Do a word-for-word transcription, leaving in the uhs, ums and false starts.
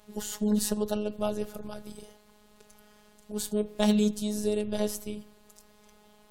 उसूल से मुतल्लक वाज़े फरमा दिए। उसमें पहली चीज़ ज़ेर बहस थी